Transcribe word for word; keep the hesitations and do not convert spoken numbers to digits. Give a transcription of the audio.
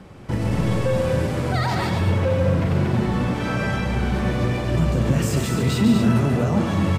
Not the best situation, you know well.